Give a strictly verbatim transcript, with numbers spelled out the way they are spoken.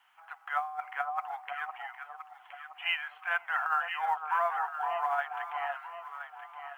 The God, God will give you. Jesus said to her, your brother will rise again.